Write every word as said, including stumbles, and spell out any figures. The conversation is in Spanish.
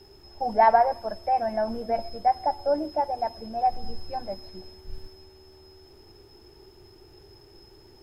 Jugaba de portero en la Universidad Católica de la Primera División de Chile.